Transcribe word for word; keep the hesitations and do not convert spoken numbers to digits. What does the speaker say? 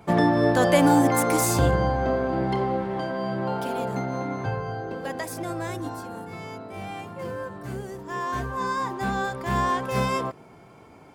とても美しいけれど私の毎日は